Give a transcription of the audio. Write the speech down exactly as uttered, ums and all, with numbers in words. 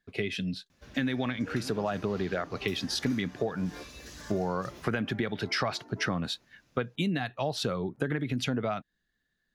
applications, and they want to increase the reliability of their applications. It's going to be important for, for them to be able to trust Patronus. But in that also, they're going to be concerned about